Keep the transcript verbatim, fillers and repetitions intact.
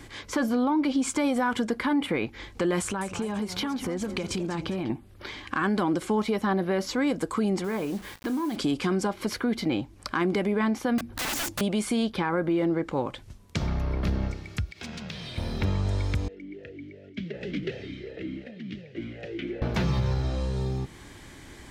says the longer he stays out of the country, the less likely are his chances of getting back in. And on the fortieth anniversary of the Queen's reign, the monarchy comes up for scrutiny. I'm Debbie Ransom, B B C Caribbean Report.